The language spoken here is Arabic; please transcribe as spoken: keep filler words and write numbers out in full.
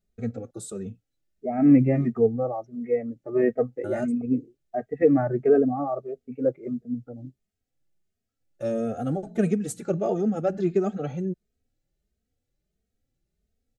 انت بالقصه دي. يا عم جامد والله العظيم جامد. طب طب انا يعني نجي اتفق مع الرجاله اللي معاها عربيات تيجي لك امتى مثلا؟ آه انا ممكن اجيب الاستيكر بقى ويومها بدري كده واحنا رايحين.